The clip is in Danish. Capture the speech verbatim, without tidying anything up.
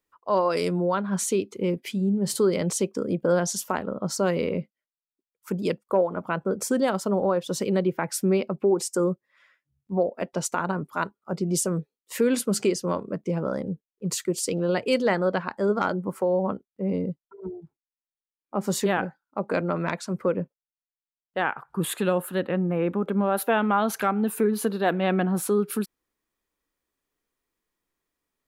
og øh, moren har set øh, pigen med stød i ansigtet i badeværelsesspejlet, og så, øh, fordi at gården er brændt ned tidligere, og så nogle år efter, så ender de faktisk med at bo et sted, hvor at der starter en brand, og det ligesom føles måske som om, at det har været en, en skytsengel, eller et eller andet, der har advaret den på forhånd, øh, og forsøgt ja. at gøre den opmærksom på det. Ja, gudskelov for den der nabo. Det må også være en meget skræmmende følelse, det der med, at man har siddet fuldstændig